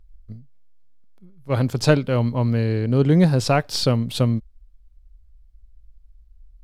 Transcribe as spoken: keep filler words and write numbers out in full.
hvor han fortalte om, om øh, noget Lynge havde sagt, som, som